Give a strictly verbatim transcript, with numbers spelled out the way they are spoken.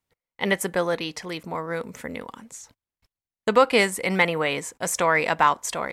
and its ability to leave more room for nuance. The book is, in many ways, a story about stories.